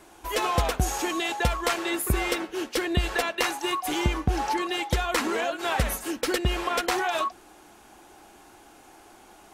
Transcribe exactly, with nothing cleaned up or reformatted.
Trinidad run the scene, Trinidad is the team. Trinidad real nice, Trinidad man real